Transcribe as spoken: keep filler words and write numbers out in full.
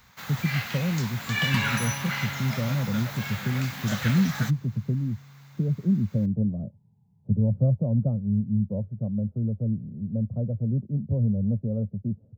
Så skal de forelægges for sagen til deres seksogtyve dommer, der nu skal tage stilling til det forlig, så de skal selvfølgelig føres ind i sagen den vej. Så det var første omgang i, i en boksekamp. Man føler sig, man trækker sig lidt ind på hinanden og ser, hvad der skal ske.